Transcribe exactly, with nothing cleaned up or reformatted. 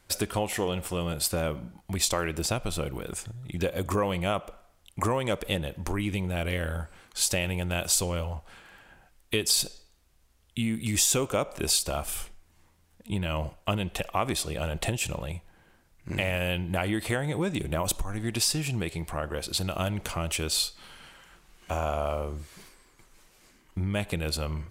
It's the cultural influence that we started this episode with. Growing up, growing up in it, breathing that air, standing in that soil. It's, you, you soak up this stuff, you know, unint- obviously unintentionally. Mm. And now you're carrying it with you. Now it's part of your decision-making progress. It's an unconscious uh, mechanism